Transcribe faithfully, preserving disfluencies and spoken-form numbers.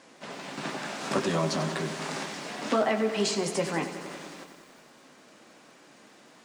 But the odds aren't good. Well, every patient is different.